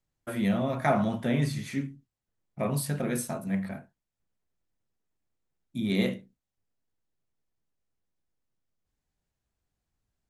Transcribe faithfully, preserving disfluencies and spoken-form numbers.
avião, cara, montanhas de para não ser atravessado, né, cara? E é